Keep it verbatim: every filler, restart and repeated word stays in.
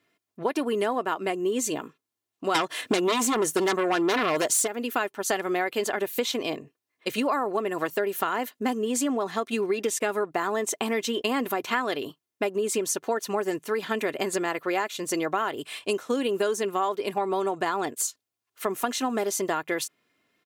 What do we know about magnesium? Well, magnesium is the number one mineral that seventy-five percent of Americans are deficient in. If you are a woman over thirty-five, magnesium will help you rediscover balance, energy, and vitality. Magnesium supports more than three hundred enzymatic reactions in your body, including those involved in hormonal balance. From functional medicine doctors